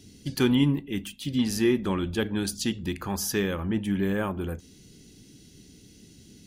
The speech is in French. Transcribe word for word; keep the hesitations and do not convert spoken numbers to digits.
Pitonine est utilisée dans le diagnostic des cancers médullaires de la tête.